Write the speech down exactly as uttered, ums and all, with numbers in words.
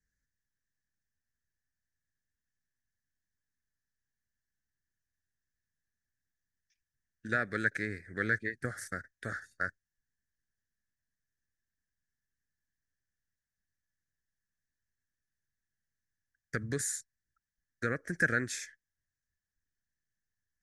لا، بقول لك ايه بقول لك ايه تحفه تحفه. طب بص، جربت انت الرانش؟